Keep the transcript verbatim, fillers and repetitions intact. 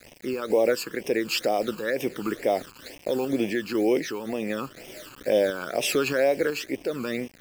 E agora a Secretaria de Estado deve publicar ao longo do dia de hoje ou amanhã é, as suas regras e também